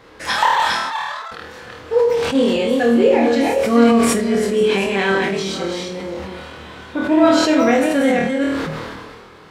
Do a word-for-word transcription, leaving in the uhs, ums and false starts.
Okay, so we are just going to just be hanging out and chilling for pretty much the rest of the